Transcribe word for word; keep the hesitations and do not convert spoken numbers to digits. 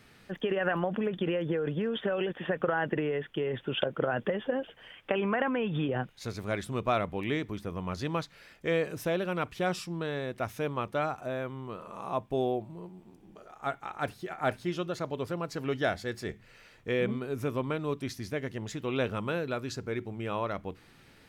Σας κυρία Αδαμόπουλε, κυρία Γεωργίου, σε όλες τις ακροάτριες και στους ακροατές σας. Καλημέρα με υγεία. Σας ευχαριστούμε πάρα πολύ που είστε εδώ μαζί μας. Ε, θα έλεγα να πιάσουμε τα θέματα ε, από, αρχι, αρχίζοντας από το θέμα της ευλογιάς, έτσι. Ε, mm. Δεδομένου ότι στις δέκα και μισή το λέγαμε, δηλαδή σε περίπου μία ώρα από